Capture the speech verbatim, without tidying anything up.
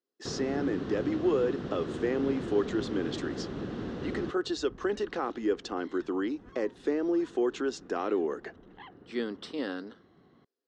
Sam and Debbie Wood of Family Fortress Ministries. You can purchase a printed copy of Time for Three at family fortress dot org. June tenth,